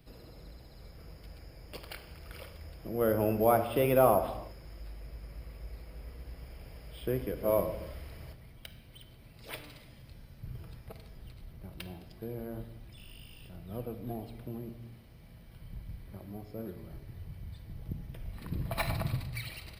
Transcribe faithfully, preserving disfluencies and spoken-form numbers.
Don't worry, homeboy. Shake it off. Shake it off. Got moss there. Got another moss point. Got moss everywhere.